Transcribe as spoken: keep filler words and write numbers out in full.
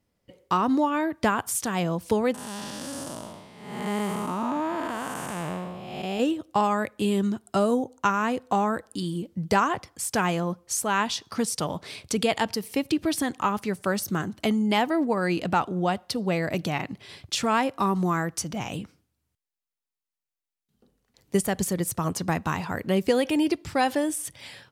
armoire.style forward A R M O I R E dot style slash crystal to get up to fifty percent off your first month and never worry about what to wear again. Try Armoire today. This episode is sponsored by ByHeart, and I feel like I need to preface